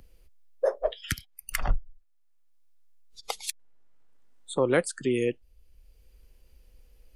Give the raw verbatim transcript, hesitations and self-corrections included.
So let's create